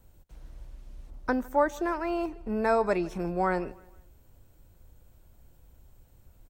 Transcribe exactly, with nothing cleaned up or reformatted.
Unfortunately, nobody can warrant